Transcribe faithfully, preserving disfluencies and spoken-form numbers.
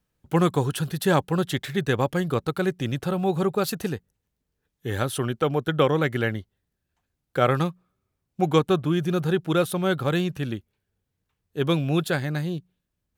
ଆପଣ କହୁଛନ୍ତି ଯେ ଆପଣ ଚିଠିଟି ଦେବାପାଇଁ ଗତକାଲି ତିନି ଥର ମୋ ଘରକୁ ଆସିଥିଲେ? ଏହା ଶୁଣି ତ ମୋତେ ଡର ଲାଗିଲାଣି, କାରଣ ମୁଁ ଗତ ଦୁଇ ଦିନ ଧରି ପୂରା ସମୟ ଘରେ ହିଁ ଥିଲି, ଏବଂ ମୁଁ ଚାହେଁ ନାହିଁ